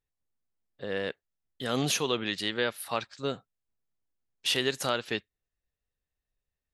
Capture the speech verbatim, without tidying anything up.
e, yanlış olabileceği veya farklı şeyleri tarif